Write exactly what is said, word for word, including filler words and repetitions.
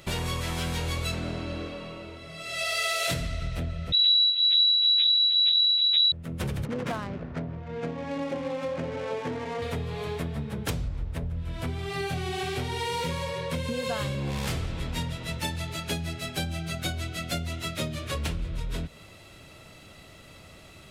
New vibe. New vibe.